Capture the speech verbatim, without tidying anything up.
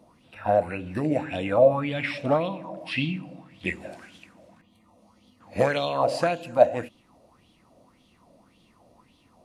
تقیه و حیایش را چی بگوی. حراست و